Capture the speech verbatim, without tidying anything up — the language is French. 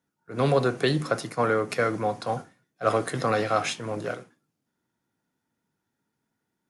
Le nombre de pays pratiquant le hockey augmentant, elle recule dans la hiérarchie mondiale.